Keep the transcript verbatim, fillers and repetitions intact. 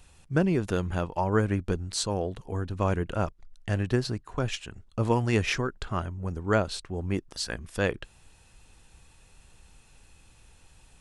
Many of them have already been sold or divided up, and it is a question of only a short time when the rest will meet the same fate.